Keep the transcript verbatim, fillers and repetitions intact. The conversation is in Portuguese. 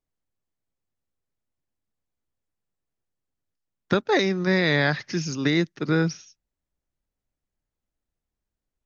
Também, né? Artes, letras.